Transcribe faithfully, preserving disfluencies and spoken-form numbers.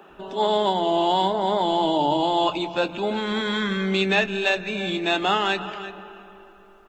طائفة من الذين معك